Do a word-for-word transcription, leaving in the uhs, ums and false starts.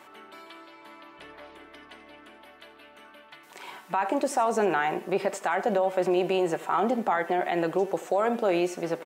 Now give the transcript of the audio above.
Back in two thousand nine, we had started off as me being the founding partner and a group of four employees with a